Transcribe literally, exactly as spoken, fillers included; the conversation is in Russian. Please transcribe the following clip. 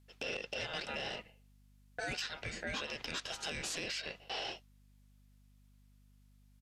Очень похоже на то, что сын Саши.